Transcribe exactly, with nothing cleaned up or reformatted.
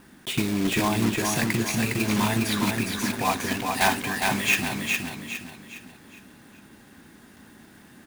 To join the second Canadian Minesweeping Squadron after commissioning.